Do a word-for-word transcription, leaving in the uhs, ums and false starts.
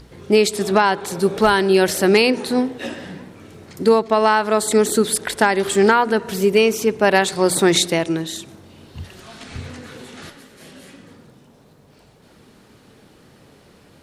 Neste debate do Plano e Orçamento, dou a palavra ao senhor Subsecretário Regional da Presidência para as Relações Externas.